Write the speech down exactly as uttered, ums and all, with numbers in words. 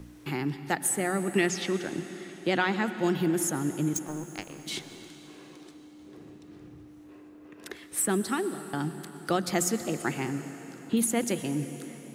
that Sarah would nurse children, yet I have borne him a son in his old age. Sometime later, God tested Abraham. He said to him,